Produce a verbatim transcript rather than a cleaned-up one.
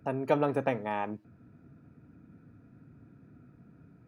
ฉันกำลังจะแต่งงาน